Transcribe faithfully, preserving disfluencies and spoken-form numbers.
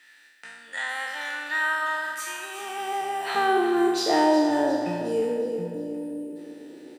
How much I love you.